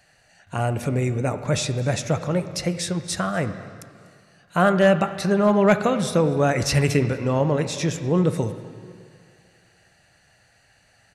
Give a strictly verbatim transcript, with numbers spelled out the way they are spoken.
And for me, without question, the best track on it, Take Some Time. And uh, back to the normal records, though uh, it's anything but normal, it's just wonderful.